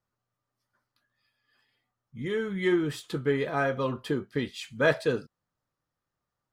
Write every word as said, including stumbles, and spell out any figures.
You used to be able to pitch better.